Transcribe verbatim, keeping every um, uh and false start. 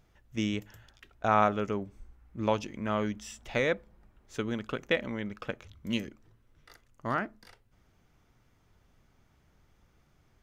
the uh, little logic nodes tab. So we're going to click that and we're going to click new. Alright.